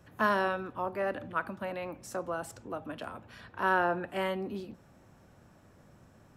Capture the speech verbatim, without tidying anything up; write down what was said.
Um, all good, I'm not complaining, so blessed, love my job. Um, and you,